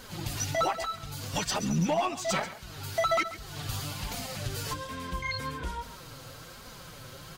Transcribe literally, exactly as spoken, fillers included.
What? What a monster!